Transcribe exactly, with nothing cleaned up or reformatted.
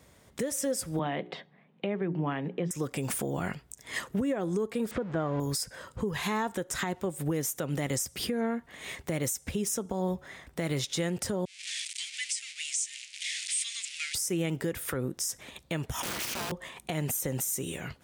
This is what everyone is looking for. We are looking for those who have the type of wisdom that is pure, that is peaceable, that is gentle, open to reason, full of mercy and good fruits, impartial and sincere.